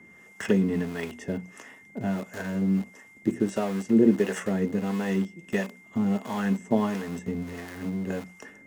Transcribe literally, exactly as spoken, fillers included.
cleaning a meter, uh, um, because I was a little bit afraid that I may get uh, iron filings in there, and uh,